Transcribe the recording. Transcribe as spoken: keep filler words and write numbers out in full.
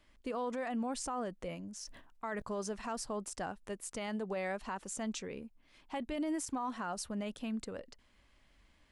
The older and more solid things, articles of household stuff that stand the wear of half a century, had been in the small house when they came to it.